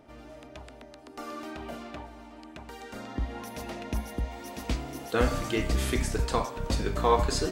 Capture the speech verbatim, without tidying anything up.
Don't forget to fix the top to the carcasses.